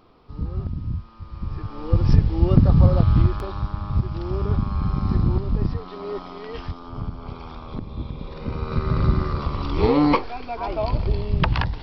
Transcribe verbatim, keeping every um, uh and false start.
Segura, segura, tá fora da pista. Segura, segura, tá em cima de mim aqui. Aí.